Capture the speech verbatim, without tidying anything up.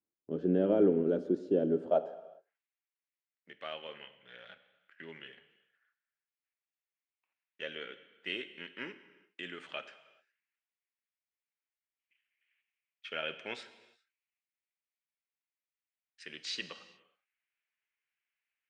En général, on l'associe à l'Euphrate. Mais pas à Rome, hein, mais euh, plus haut, mais... Il y a le T, mm, mm, et l'Euphrate. Tu as la réponse? C'est le Tibre.